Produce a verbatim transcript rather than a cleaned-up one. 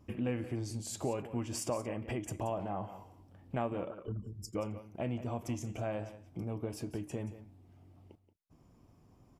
Leverkusen's squad will just start getting picked apart now. Now that it's gone, any half-decent player, they'll go to a big team.